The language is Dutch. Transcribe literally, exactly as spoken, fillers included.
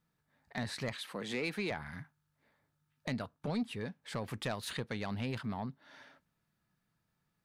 En slechts voor zeven jaar. En dat pontje, zo vertelt schipper Jan Hegeman,